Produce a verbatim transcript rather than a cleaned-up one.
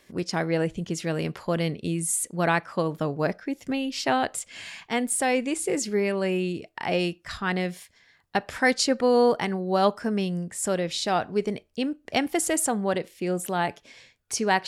which I really think is really important, is what I call the work with me shot. And so this is really a kind of approachable and welcoming sort of shot with an em- emphasis on what it feels like to actually